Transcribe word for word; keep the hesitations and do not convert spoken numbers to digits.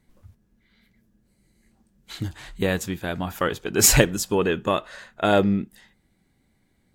Yeah, to be fair, my throat's been the same this morning, but um,